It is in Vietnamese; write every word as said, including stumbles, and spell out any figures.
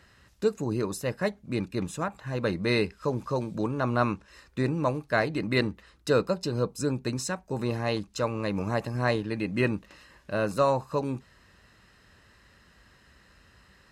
tước phù hiệu xe khách biển kiểm soát hai bảy B không không bốn năm năm tuyến Móng Cái Điện Biên chở các trường hợp dương tính SARS-xê o vê hai trong ngày hai tháng hai lên Điện Biên uh, do không